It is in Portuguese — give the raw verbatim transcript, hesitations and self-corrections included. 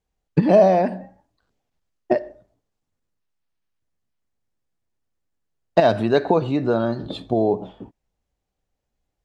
É, é, a vida é corrida, né? Tipo,